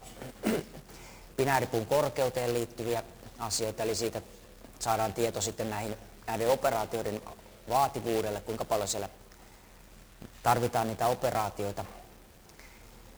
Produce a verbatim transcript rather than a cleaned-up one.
binääripuun korkeuteen liittyviä asioita, eli siitä saadaan tieto sitten näihin, näiden operaatioiden vaativuudelle, kuinka paljon siellä tarvitaan niitä operaatioita.